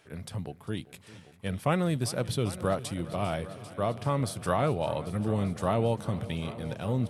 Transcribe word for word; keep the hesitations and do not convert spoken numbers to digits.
and Tumble Creek. And finally, this episode is brought to you by Rob Thomas Drywall, the number one drywall company in the Ellensburg